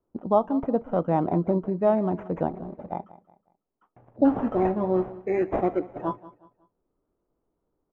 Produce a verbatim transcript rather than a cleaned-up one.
Welcome to the program, and thank you very much for joining me today. Thank you, Daniel. It's very excited to talk.